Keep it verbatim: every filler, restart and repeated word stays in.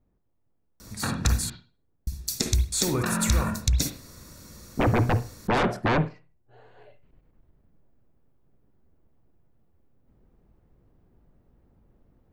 So let's try. That's good.